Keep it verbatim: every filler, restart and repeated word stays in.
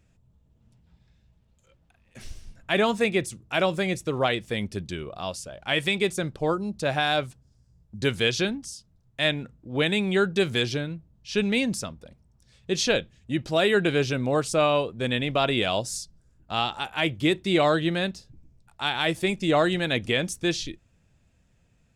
I don't think it's I don't think it's the right thing to do, I'll say. I think it's important to have divisions, and winning your division should mean something. It should. You play your division more so than anybody else. Uh, I, I get the argument. I, I think the argument against this